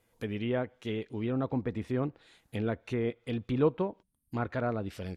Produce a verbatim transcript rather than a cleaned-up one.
pediría que hubiera una competición en la que el piloto marcara la diferencia.